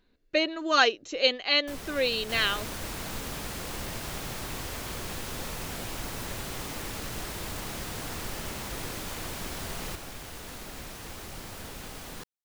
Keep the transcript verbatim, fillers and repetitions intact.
Bin White in N three now.